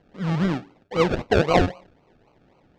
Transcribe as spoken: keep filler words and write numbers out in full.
일이 엑소가